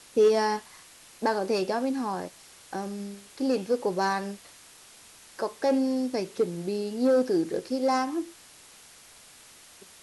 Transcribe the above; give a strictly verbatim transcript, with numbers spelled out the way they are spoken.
Thì, à, bạn có thể cho mình hỏi, ừm, cái lĩnh vực của bạn có cần phải chuẩn bị nhiều thứ trước khi làm không?